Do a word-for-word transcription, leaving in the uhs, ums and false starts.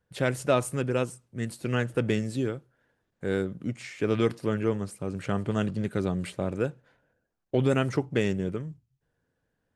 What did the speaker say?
Chelsea de aslında biraz Manchester United'a benziyor. Ee, üç ya da dört yıl önce olması lazım. Şampiyonlar Ligi'ni kazanmışlardı. O dönem çok beğeniyordum.